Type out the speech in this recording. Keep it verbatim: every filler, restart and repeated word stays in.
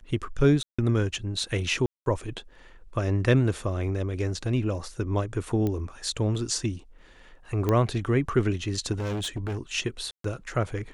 he proposed to the merchants a short profit by indemnifying them against any loss that might befall them by storms at sea, and granted great privileges to those who built ships for that traffic.